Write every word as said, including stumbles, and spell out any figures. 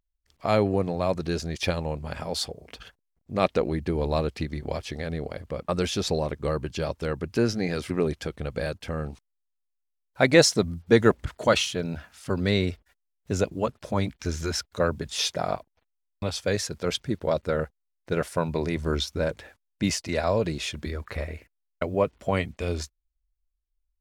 I wouldn't allow the Disney Channel in my household. Not that we do a lot of T V watching anyway, but there's just a lot of garbage out there. But Disney has really taken a bad turn. I guess the bigger question for me is, at what point does this garbage stop? Let's face it, there's people out there that are firm believers that bestiality should be okay. At what point does